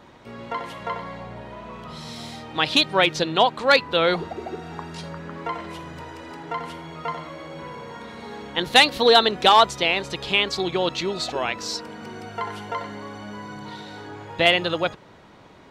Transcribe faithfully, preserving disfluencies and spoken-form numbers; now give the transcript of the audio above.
My hit rates are not great, though. And thankfully, I'm in guard stance to cancel your dual strikes. Bad end of the weapon.